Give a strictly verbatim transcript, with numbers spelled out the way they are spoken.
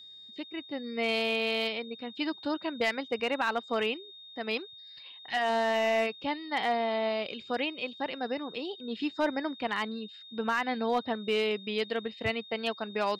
فكرة ان ان كان في دكتور كان بيعمل تجارب على فارين. تمام. آه كان آه الفارين الفرق ما بينهم ايه؟ ان في فار منهم كان عنيف، بمعنى ان هو كان بي بيضرب الفئران التانية وكان بيعض.